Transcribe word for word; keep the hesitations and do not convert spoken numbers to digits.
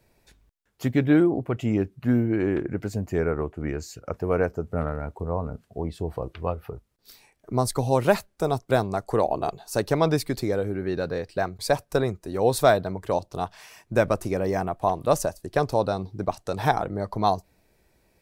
Tycker du och partiet du representerar då, Tobias, att det var rätt att bränna den här Koranen? Och i så fall, varför? Man ska ha rätten att bränna Koranen. Sen kan man diskutera huruvida det är ett lämpsätt eller inte. Jag och Sverigedemokraterna debatterar gärna på andra sätt. Vi kan ta den debatten här, men jag kommer alltid